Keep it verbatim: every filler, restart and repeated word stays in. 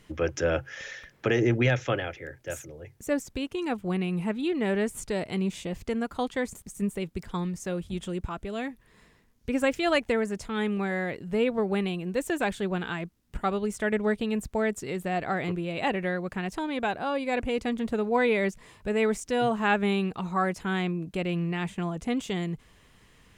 But uh, but it, it, we have fun out here, definitely. So speaking of winning, have you noticed uh, any shift in the culture since they've become so hugely popular? Because I feel like there was a time where they were winning, and this is actually when I probably started working in sports, is that our N B A editor would kind of tell me about, oh, you got to pay attention to the Warriors, but they were still having a hard time getting national attention.